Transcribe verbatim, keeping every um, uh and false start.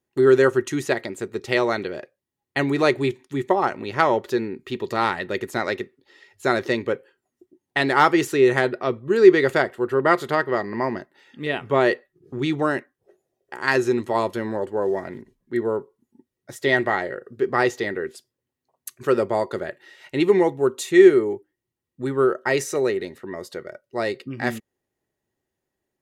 We were there for two seconds at the tail end of it. And we like, we, we fought and we helped and people died. Like, it's not like it, it's not a thing, but, and obviously it had a really big effect, which we're about to talk about in a moment. Yeah. But we weren't as involved in World War One. We were a standby or bystanders for the bulk of it. And even World War Two, we were isolating for most of it. Like, mm-hmm. F-